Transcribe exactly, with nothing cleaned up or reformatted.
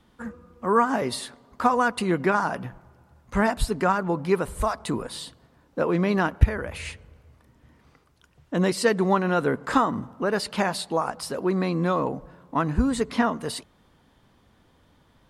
Arise, call out to your God. Perhaps the God will give a thought to us, that we may not perish. And they said to one another, Come, let us cast lots, that we may know on whose account this